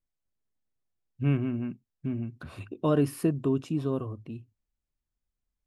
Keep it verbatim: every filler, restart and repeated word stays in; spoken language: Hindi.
हम्म हम्म हम्म हम्म, हम्म। और इससे दो चीज़ और होती।